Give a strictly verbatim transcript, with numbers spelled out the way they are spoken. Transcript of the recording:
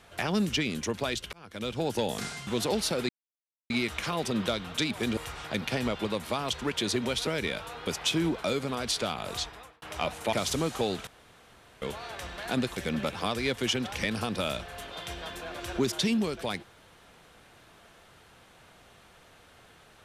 Alan Jeans replaced Parkin at Hawthorn. It was also the year Carlton dug deep into and came up with the vast riches in Westralia with two overnight stars. A customer called and the quick but highly efficient Ken Hunter. With teamwork like